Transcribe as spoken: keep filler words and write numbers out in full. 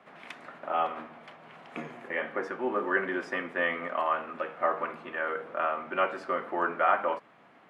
Um, again, quite simple, but we're going to do the same thing on like PowerPoint Keynote, um, but not just going forward and back, also